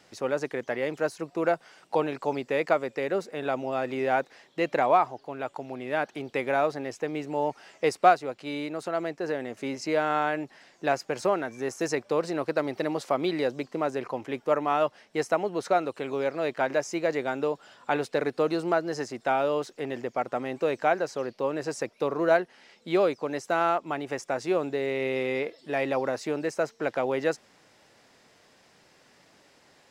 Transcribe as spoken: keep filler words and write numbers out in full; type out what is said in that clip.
Hizo la Secretaría de Infraestructura con el Comité de Cafeteros en la modalidad de trabajo con la comunidad, integrados en este mismo espacio. Aquí no solamente se benefician las personas de este sector, sino que también tenemos familias víctimas del conflicto armado y estamos buscando que el gobierno de Caldas siga llegando a los territorios más necesitados en el departamento de Caldas, sobre todo en ese sector rural. Y hoy con esta manifestación de la elaboración de estas placahuellas